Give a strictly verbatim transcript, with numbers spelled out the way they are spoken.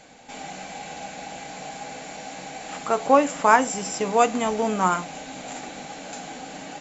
в какой фазе сегодня луна